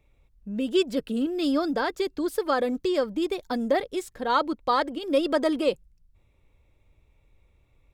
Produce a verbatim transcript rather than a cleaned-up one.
मिगी जकीन नेईं होंदा जे तुस वारंटी अवधि दे अंदर इस खराब उत्पाद गी नेईं बदलगे।